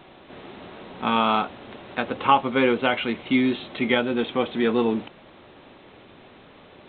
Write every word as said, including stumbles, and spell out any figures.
Uh, at the top of it, it was actually fused together. There's supposed to be a little